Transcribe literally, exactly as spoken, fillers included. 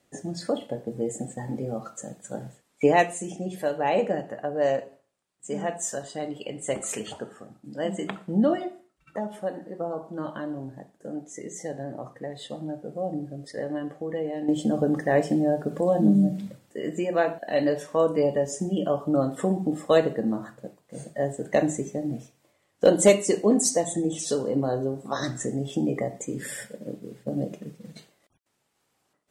Es muss furchtbar gewesen sein, die Hochzeitsreise. Sie hat sich nicht verweigert, aber sie hat es wahrscheinlich entsetzlich gefunden, weil sie null davon überhaupt nur Ahnung hat. Und sie ist ja dann auch gleich schwanger geworden, sonst wäre mein Bruder ja nicht noch im gleichen Jahr geboren. Mhm. Sie war eine Frau, der das nie auch nur einen Funken Freude gemacht hat. Also ganz sicher nicht. Sonst hätte sie uns das nicht so immer so wahnsinnig negativ äh, vermittelt.